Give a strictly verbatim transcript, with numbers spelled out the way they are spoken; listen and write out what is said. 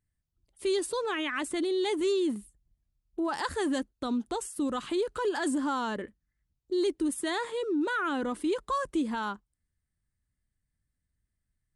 في صنع عسل لذيذ، وأخذت تمتص رحيق الأزهار لتساهم مع رفيقاتها.